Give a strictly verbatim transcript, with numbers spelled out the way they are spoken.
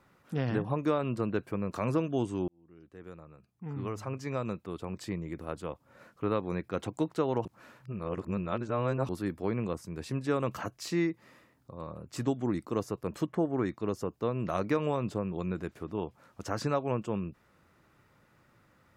네. 근데 황교안 전 대표는 강성보수를 대변하는 그걸 음. 상징하는 또 정치인이기도 하죠. 그러다 보니까 적극적으로 나르장은 모습이 보이는 것 같습니다. 심지어는 같이 어, 지도부로 이끌었었던 투톱으로 이끌었었던 나경원 전 원내대표도 자신하고는 좀